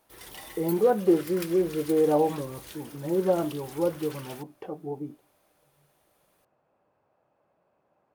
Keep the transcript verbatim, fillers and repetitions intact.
Endwadde zizze zibeerawo mu nsi naye bambi obulwadde buno butta bubi.